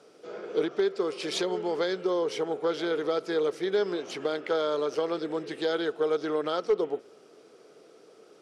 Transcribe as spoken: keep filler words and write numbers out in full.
Ripeto, ci stiamo muovendo, siamo quasi arrivati alla fine, ci manca la zona di Montichiari e quella di Lonato. Dopo